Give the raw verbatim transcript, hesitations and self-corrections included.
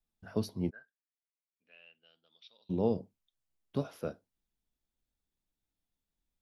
حسني ده، ده ده ده ما شاء الله، تحفة.